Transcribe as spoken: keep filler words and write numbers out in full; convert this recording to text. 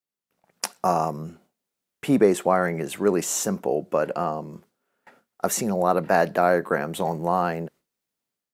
um, P-base wiring is really simple, but um, I've seen a lot of bad diagrams online.